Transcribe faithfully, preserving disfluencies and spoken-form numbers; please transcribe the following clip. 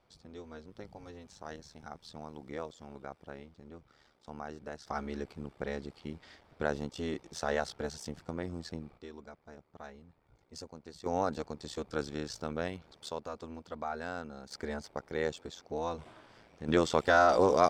entendeu? Mas não tem como a gente sair assim rápido, sem um aluguel, sem um lugar pra ir, entendeu? São mais de dez famílias aqui no prédio aqui. Pra gente sair às pressas assim fica meio ruim sem ter lugar pra, pra ir, né? Isso aconteceu ontem, já aconteceu outras vezes também. O pessoal tá todo mundo trabalhando, as crianças pra creche, pra escola, entendeu? Só que a, a,